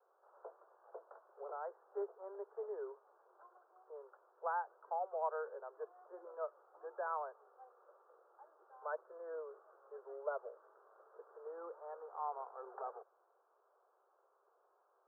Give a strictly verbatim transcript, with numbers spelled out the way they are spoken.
when I sit in the canoe in flat, calm water, and I'm just sitting up, good balance, my canoe is level. The canoe and the ama are level.